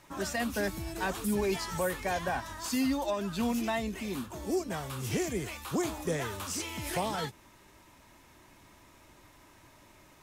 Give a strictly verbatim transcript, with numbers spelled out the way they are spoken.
Presenter at U H Barkada. See you on June nineteenth. Unang Hirit, weekdays, five